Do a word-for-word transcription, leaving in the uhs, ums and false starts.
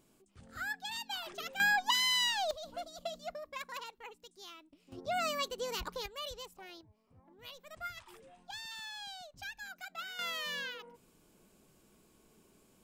Oh, get in there, Choco! Yay! You fell head first again. You really like to do that. Okay, I'm ready this time. I'm ready for the box. Yay! Choco, come back!